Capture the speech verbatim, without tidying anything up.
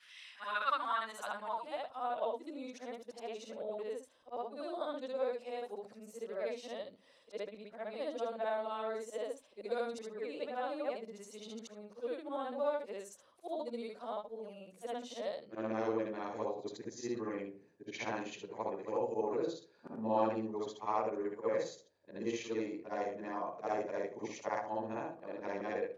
However, kindness and not yet part of the new transportation orders, but will under very careful consideration. Deputy Premier John Barilaro says they're going to re-evaluate the decision to include mine workers for the new carpooling exemption. I know when our health was considering the change to the public health orders, mining was part of the request. Initially, they now they, they pushed back on that and they made it